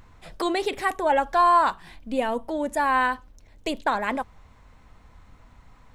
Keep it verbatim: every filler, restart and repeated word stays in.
กูไม่คิดค่าตัวแล้วก็เดี๋ยวกูจะติดต่อร้านดอก